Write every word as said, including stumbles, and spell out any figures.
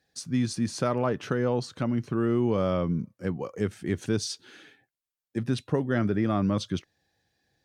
these these satellite trails coming through. Um, if if this if this program that Elon Musk is